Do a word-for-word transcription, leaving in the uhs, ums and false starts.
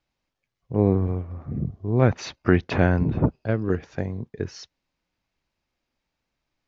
Let's pretend everything is